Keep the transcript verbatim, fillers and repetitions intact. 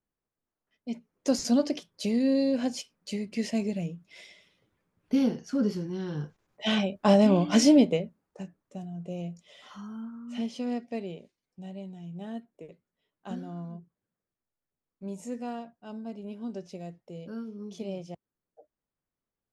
えっと、その時じゅうはち、じゅうきゅうさいぐらい。で、そうですよね。はい。あ、でも初ええ。めてだったので、はあ。最初はやっぱり慣れないなって。うーあの、ん。水があんまり日本と違ってうんうんうん。綺麗じゃ